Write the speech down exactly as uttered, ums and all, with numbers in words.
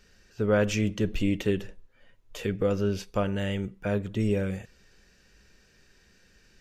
The Raju deputed two brothers by name Bhagdeo.